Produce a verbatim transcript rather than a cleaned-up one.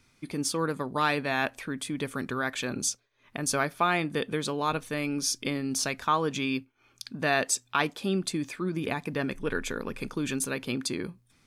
you can sort of arrive at through two different directions. And so I find that there's a lot of things in psychology that I came to through the academic literature, like conclusions that I came to